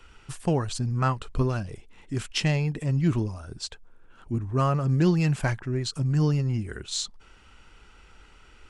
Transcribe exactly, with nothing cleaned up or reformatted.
force in Mount Pelée, if chained and utilized, would run a million factories a million years.